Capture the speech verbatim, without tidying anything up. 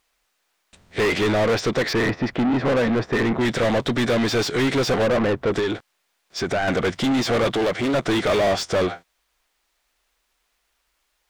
reeglina arvestatakse Eestis kinnisvarainvesteeringuid raamatupidamises õiglase vara meetodil. See tähendab, et kinnisvara tuleb hinnata igal aastal.